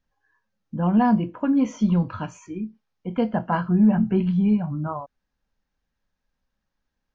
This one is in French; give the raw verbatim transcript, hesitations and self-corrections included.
Dans l'un des premiers sillons tracés était apparu un bélier en or.